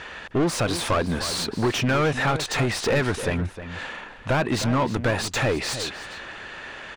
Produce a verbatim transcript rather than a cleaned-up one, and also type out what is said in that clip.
All satisfiedness, which knoweth how to taste everything, that is not the best taste.